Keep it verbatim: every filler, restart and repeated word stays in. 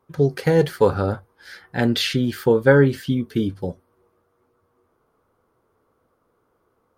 People cared for her, and she for very few people.